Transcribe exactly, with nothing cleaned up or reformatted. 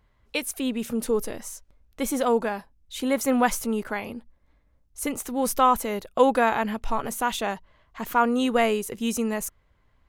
It's Phoebe from Tortoise. This is Olga. She lives in western Ukraine. Since the war started, Olga and her partner Sasha have found new ways of using their